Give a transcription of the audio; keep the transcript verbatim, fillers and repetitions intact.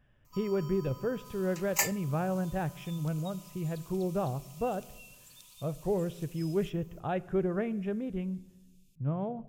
He would be the first to regret any violent action when once he had cooled off, but, of course, if you wish it, I could arrange a meeting. No?